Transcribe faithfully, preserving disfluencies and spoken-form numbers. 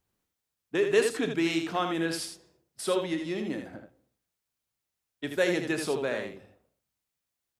This could be communist Soviet Union if they had disobeyed.